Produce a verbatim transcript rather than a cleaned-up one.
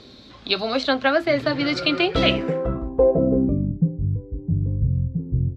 E eu vou mostrando pra vocês a vida de quem tem três.